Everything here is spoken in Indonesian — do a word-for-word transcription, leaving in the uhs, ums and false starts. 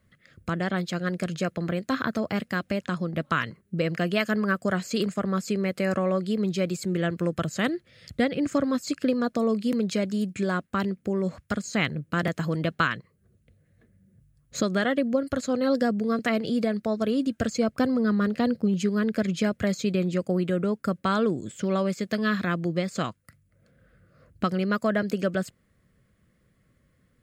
pada rancangan kerja pemerintah atau R K P tahun depan. B M K G akan mengakurasi informasi meteorologi menjadi sembilan puluh persen dan informasi klimatologi menjadi delapan puluh persen pada tahun depan. Saudara, ribuan personel gabungan T N I dan Polri dipersiapkan mengamankan kunjungan kerja Presiden Joko Widodo ke Palu, Sulawesi Tengah, Rabu besok. Panglima Kodam tiga belas